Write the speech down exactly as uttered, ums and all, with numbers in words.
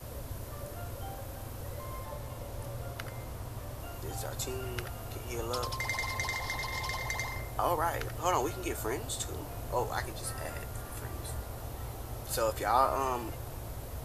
This our team can heal up. Alright, hold on, we can get friends too. Oh, I can just add friends. So if y'all um